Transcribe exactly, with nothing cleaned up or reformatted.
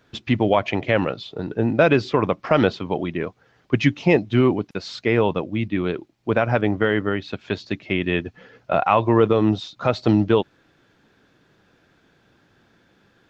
people watching cameras. And, and that is sort of the premise of what we do. But you can't do it with the scale that we do it without having very, very sophisticated uh, algorithms, custom built.